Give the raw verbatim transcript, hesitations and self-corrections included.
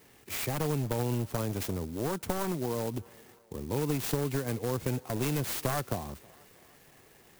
Shadow and Bone finds us in a war-torn world where lowly soldier and orphan Alina Starkov